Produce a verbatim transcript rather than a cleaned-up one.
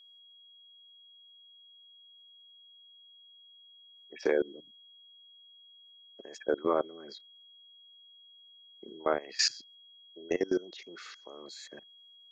Isso é isso é zoado mesmo. Que mais? Medo de infância.